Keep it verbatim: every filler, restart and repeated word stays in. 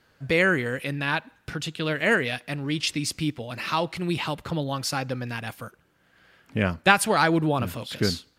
barrier in that particular area and reach these people? And how can we help come alongside them in that effort? Yeah. That's where I would want to yeah, focus.